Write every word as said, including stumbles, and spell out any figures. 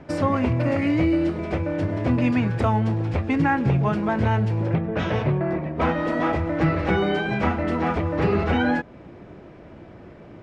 So okay, give me tongue, me nan me bun banan.